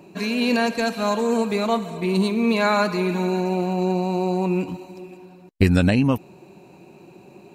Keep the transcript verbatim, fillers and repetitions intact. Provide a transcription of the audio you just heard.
In the name of